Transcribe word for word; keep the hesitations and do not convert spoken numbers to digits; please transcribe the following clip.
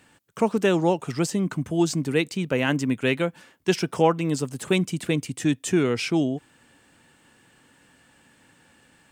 Crocodile Rock was written, composed and directed by Andy McGregor. This recording is of the twenty twenty-two tour show.